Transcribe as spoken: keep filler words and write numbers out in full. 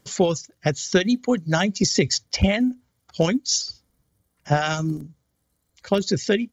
fourth at thirty point nine six, ten points, um, close to thirty